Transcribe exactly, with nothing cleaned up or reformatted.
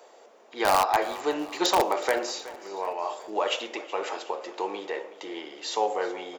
Yeah, I even because some of my friends who, who actually take public transport, they told me that they saw very